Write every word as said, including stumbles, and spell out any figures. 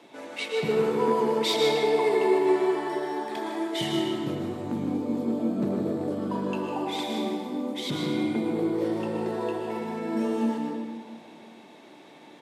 是不是太舒服？是不是